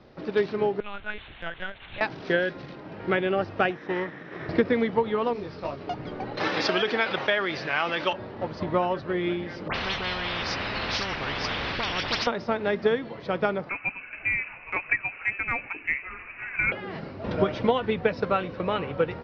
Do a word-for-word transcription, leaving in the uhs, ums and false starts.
To do some organisation, Jojo? Yep. Good. Made a nice bait for it. It's a good thing we brought you along this time. So we're looking at the berries now, and they've got obviously raspberries, blueberries, strawberries. Well, I've noticed something they do, which I don't know, which might be better value for money, but it